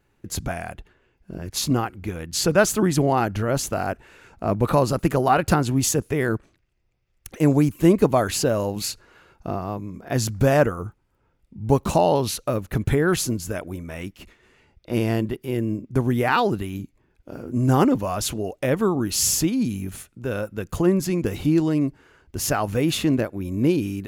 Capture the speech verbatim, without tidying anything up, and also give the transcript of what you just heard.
It's bad. Uh, it's not good. So that's the reason why I address that, uh, because I think a lot of times we sit there and we think of ourselves um, as better because of comparisons that we make. And in the reality, uh, none of us will ever receive the, the cleansing, the healing, the salvation that we need